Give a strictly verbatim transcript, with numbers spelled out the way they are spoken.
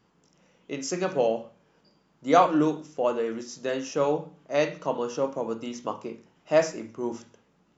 in Singapore the outlook for the residential and commercial properties market has improved